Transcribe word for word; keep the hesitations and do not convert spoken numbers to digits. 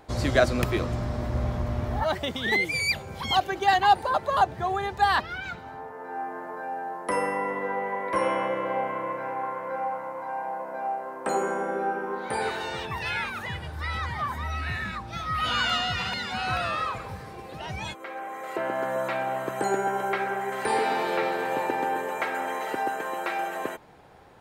Two guys on the field. Up again, up, up, up. Go in and back.